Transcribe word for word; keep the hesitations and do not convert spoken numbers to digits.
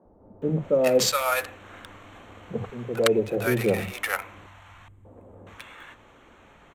Inside. Inside. Looking to dodecahedron.